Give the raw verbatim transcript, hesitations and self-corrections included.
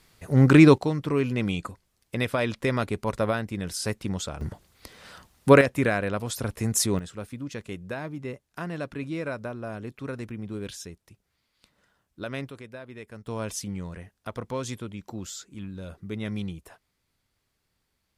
un grido contro il nemico, e ne fa il tema che porta avanti nel settimo salmo. Vorrei attirare la vostra attenzione sulla fiducia che Davide ha nella preghiera dalla lettura dei primi due versetti. Lamento che Davide cantò al Signore a proposito di Cus, il beniamminita.